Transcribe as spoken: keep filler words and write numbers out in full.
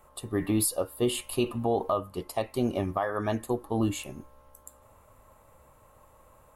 to produce a fish capable of detecting environmental pollution.